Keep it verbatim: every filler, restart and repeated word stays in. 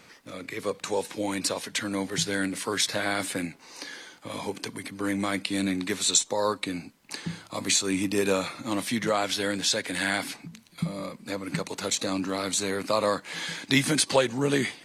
Uh, gave up twelve points off of turnovers there in the first half, and uh, hope that we can bring Mike in and give us a spark. And obviously he did uh, on a few drives there in the second half, uh, having a couple of touchdown drives there. Thought our defense played really,